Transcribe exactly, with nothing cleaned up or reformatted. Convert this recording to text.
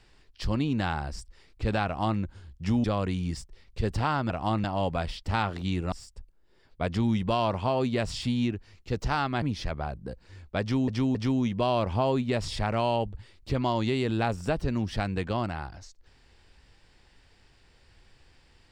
چنین است که در آن جو جاری است که طعم آن آبش تغییر است و جویبارهایی از شیر که طعم می شود و جو جو جویبارهایی از شراب که مایه لذت نوشندگان است.